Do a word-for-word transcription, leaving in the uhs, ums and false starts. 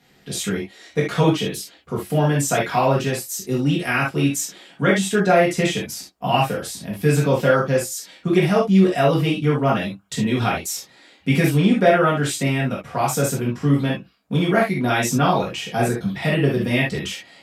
industry, the coaches, performance psychologists, elite athletes, registered dietitians, authors, and physical therapists who can help you elevate your running to new heights. Because when you better understand the process of improvement, when you recognize knowledge as a competitive advantage,